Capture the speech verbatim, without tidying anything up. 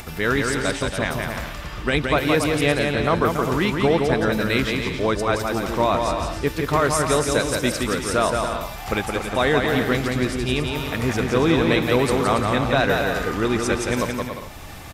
a very special talent. Ranked by E S P N as the number three goaltender in the nation for boys high school lacrosse, Iftikhar's skill set speaks for itself. But it's the fire that he brings to his team and his ability to make those around him better that really sets him apart.